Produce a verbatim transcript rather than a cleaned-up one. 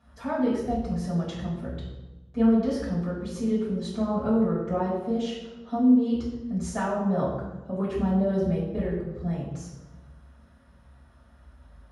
It's hardly expecting so much comfort. The only discomfort proceeded from the strong odor of dried fish, hung meat, and sour milk, of which my nose made bitter complaints.